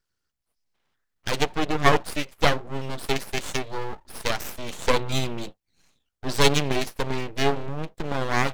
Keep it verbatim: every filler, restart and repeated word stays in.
Aí depois do Round six de algum, não sei se você chegou, se assiste anime. Os animes também deu muito mal